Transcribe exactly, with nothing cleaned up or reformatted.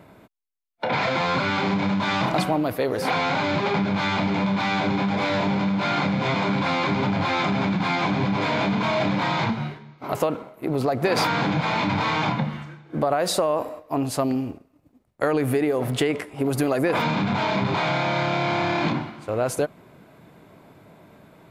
That's one of my favorites. I thought it was like this. But I saw on some early video of Jake, he was doing like this. So that's there.